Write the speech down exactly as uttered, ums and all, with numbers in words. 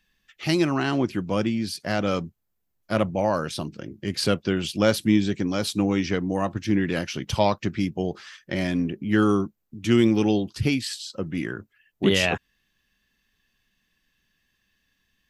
hanging around with your buddies at a at a bar or something, except there's less music and less noise. You have more opportunity to actually talk to people, and you're doing little tastes of beer, which yeah.